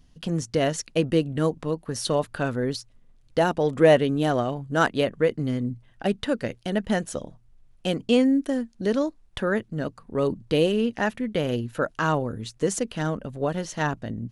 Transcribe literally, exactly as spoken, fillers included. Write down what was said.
Akin's desk, a big notebook with soft covers, dappled red and yellow, not yet written in. I took it and a pencil, and in the little turret nook wrote day after day for hours this account of what has happened